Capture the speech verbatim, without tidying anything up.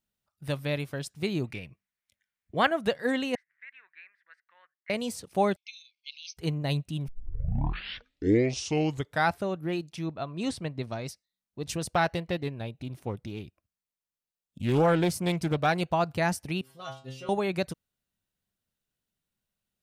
the very first video game. One of the earliest video games was called Tennis for Two, released in nineteen forty. Also, the cathode ray tube amusement device, which was patented in nineteen forty-eight. You are listening to the Banyo Podcast three Flush, the show where you get to